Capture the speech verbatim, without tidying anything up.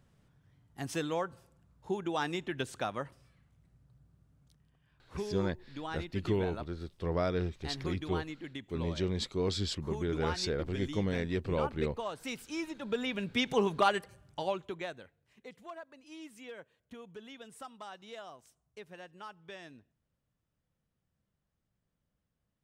and say, Lord, who do I need to discover? L'articolo potete trovare che è scritto nei giorni scorsi sul Barbiere della Sera, perché come gli è proprio. It's easy to believe in people who've got it all together. It would have been easier to believe in somebody else if it had not been